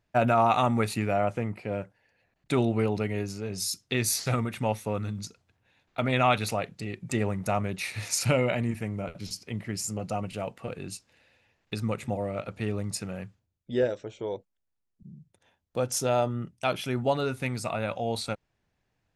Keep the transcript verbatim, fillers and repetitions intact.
And no, I'm with you there. I think uh, dual wielding is is is so much more fun, and I mean, I just like de dealing damage, so anything that just increases my damage output is is much more uh, appealing to me. Yeah, for sure. But um, actually, one of the things that I also